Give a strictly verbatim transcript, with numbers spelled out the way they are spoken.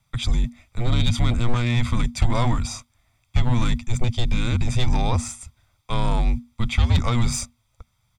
actually, and then I just went M I A for like two hours. People were like, is Nikki dead? Is he lost? Um, but truly, I was,